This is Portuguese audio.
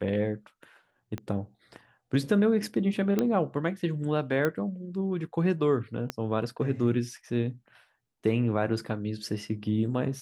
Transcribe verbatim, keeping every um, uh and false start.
perto e tal. Por isso também o Expedition é bem legal. Por mais que seja um mundo aberto, é um mundo de corredor, né? São vários corredores que você tem vários caminhos pra você seguir, mas